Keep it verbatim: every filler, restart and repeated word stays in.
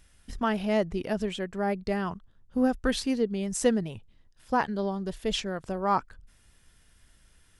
With my head the others are dragged down, who have preceded me in simony, flattened along the fissure of the rock.